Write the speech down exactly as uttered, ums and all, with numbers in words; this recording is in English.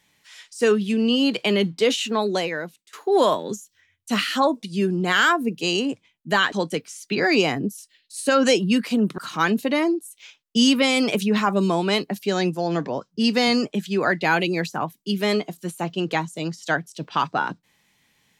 So you need an additional layer of tools to help you navigate that cult experience so that you can build confidence, even if you have a moment of feeling vulnerable, even if you are doubting yourself, even if the second guessing starts to pop up.